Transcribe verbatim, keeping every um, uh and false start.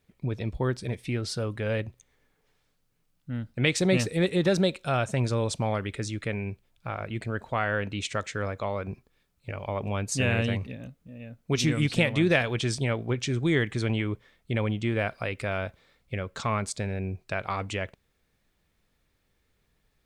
with imports, and it feels so good. Mm. It makes it makes yeah. it, it does make uh, things a little smaller because you can uh, you can require and destructure like all in you know all at once yeah, and everything. You, yeah, yeah, yeah. Which you you, you can't do that, which is you know which is weird because when you you know when you do that like uh you know const and then that object.